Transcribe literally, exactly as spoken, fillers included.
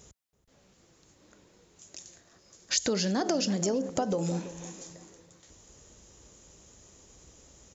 что жена должна делать по дому?